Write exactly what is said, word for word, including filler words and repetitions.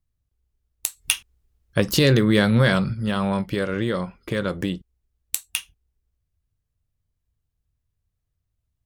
Achiel ewi ang'wen nyang'o piero ariyo kelo abich.